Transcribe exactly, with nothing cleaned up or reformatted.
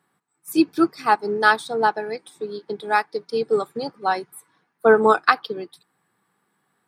See Brookhaven National Laboratory Interactive Table of Nuclides for a more accurate view.